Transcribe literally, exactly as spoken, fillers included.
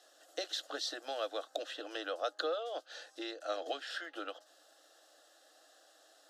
expressément avoir confirmé leur accord et un refus de leur